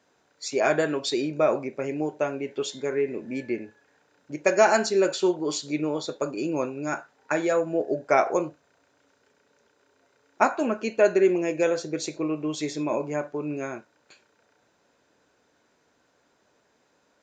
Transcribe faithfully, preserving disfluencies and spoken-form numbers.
si Adan ug si Eva og gipahimutang dito sa Garden of Eden. Gitagaan sila sugo sa Ginoo sa pag-ingon nga ayaw mo og kaon. Atong nakita diri mga higala sa bersikulo twelve sa mao gihapon nga